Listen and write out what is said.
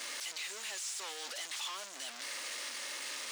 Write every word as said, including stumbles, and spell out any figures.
and who has sold and pawned them?